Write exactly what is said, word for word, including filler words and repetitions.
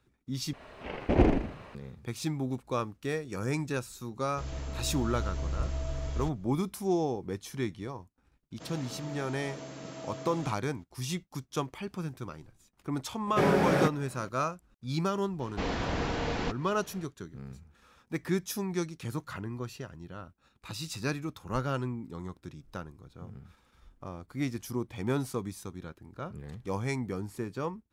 이십 네. 백신 보급과 함께 여행자 수가 다시 올라가거나 여러분 모두 투어 매출액이요 이천이십 년에 어떤 달은 구십구 점 팔 퍼센트 마이너스. 그러면 천만 원 벌던 회사가 이만 원 버는 거 얼마나 충격적이었어요. 음. 근데 그 충격이 계속 가는 것이 아니라 다시 제자리로 돌아가는 영역들이 있다는 거죠. 음. 어, 그게 이제 주로 대면 서비스업이라든가 네. 여행 면세점,